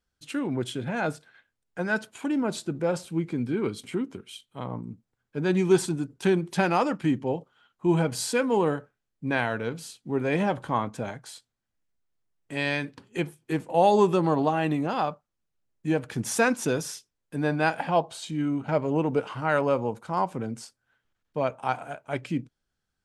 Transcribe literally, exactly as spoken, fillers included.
true, which it has. And that's pretty much the best we can do as truthers. Um, and then you listen to ten, ten other people who have similar narratives where they have contacts. And if, if all of them are lining up, you have consensus, and then that helps you have a little bit higher level of confidence. But I, I keep